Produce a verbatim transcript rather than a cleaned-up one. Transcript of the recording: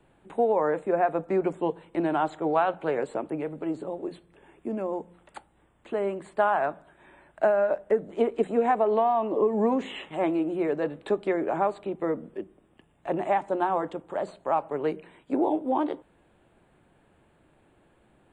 poor. If you have a beautiful, in an Oscar Wilde play or something, everybody's always, you know, playing style. Uh, if you have a long ruche hanging here that it took your housekeeper an half an hour to press properly, you won't want it.